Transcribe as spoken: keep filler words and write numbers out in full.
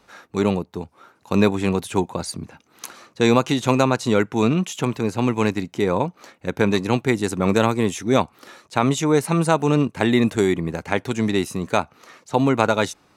뭐 이런 것도 건네보시는 것도 좋을 것 같습니다. 저희 음악 퀴즈 정답 맞힌 열 분 추첨을 통해서 선물 보내드릴게요. 에프엠 대행진 홈페이지에서 명단 확인해 주시고요. 잠시 후에 삼, 사 부는 달리는 토요일입니다. 달토 준비되어 있으니까 선물 받아가시